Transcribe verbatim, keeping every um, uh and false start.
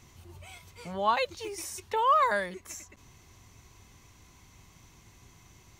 Why'd you start?